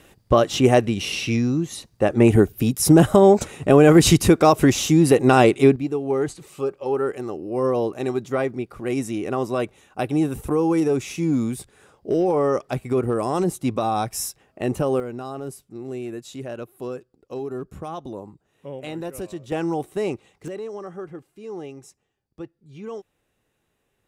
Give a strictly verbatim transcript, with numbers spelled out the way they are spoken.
but she had these shoes that made her feet smell. And whenever she took off her shoes at night, it would be the worst foot odor in the world. And it would drive me crazy. And I was like, I can either throw away those shoes or I could go to her honesty box and tell her anonymously that she had a foot odor problem. Oh and that's God. Such a general thing because I didn't want to hurt her feelings. But you don't